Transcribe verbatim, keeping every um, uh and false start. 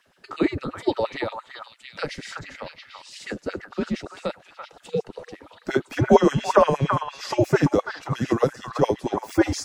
可以能做到这样，但是实际上现在的科技手段做不到这样。对，苹果有一项收费的这么一个软体叫做 Face